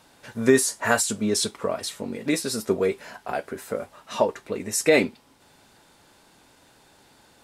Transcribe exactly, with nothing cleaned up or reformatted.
This has to be a surprise for me. At least this is the way I prefer how to play this game.